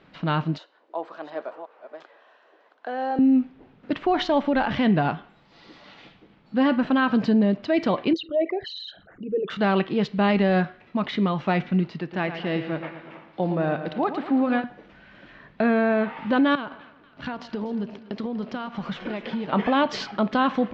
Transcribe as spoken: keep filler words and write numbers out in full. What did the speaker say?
vanavond over gaan hebben. Um, het voorstel voor de agenda. We hebben vanavond een uh, tweetal insprekers. Die wil ik zo dadelijk eerst beide maximaal vijf minuten de tijd geven om uh, het woord te voeren. Uh, daarna gaat de ronde, het ronde tafelgesprek hier aan plaats, aan tafel